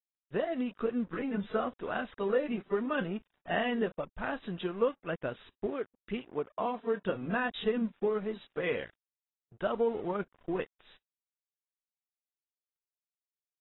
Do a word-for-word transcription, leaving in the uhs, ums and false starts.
Then he couldn't bring himself to ask a lady for money, and if a passenger looked like a sport, Pete would offer to match him for his fare. Double or quits.